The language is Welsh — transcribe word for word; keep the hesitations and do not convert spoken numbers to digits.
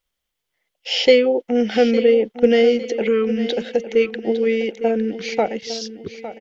Lliw yng Nghymru gwneud rownd ychydig wy yn llais.